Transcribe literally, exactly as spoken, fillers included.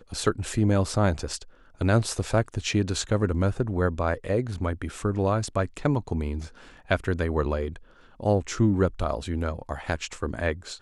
a certain female scientist, announced the fact that she had discovered a method whereby eggs might be fertilized by chemical means after they were laid. All true reptiles, you know, are hatched from eggs.